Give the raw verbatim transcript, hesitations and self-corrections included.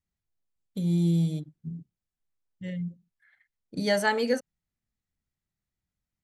E, é. E as amigas